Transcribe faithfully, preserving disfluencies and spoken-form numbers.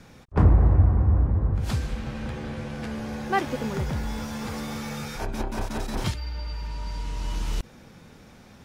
Mari kita mulai.